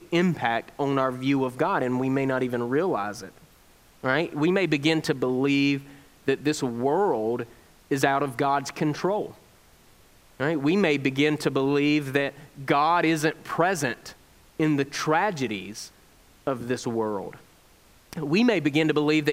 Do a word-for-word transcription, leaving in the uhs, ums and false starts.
impact on our view of God, and we may not even realize it, right? We may begin to believe that this world is out of God's control, right? We may begin to believe that God isn't present in the tragedies of this world. We may begin to believe that